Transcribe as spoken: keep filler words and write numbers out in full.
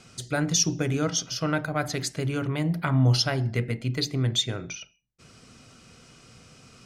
Les plantes superiors són acabats exteriorment amb mosaic de petites dimensions.